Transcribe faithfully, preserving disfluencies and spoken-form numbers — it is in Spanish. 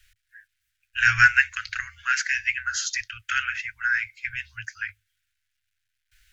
La banda encontró un más que digno sustituto en la figura de Kevin Ridley.